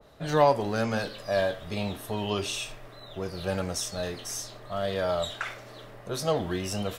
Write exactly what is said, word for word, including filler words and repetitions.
I draw the limit at being foolish with venomous snakes. I, uh, there's no reason to